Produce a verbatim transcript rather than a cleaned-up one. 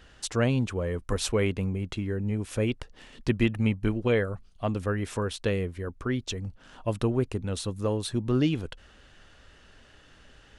Strange way of persuading me to your new faith, to bid me beware, on the very first day of your preaching, of the wickedness of those who believe it.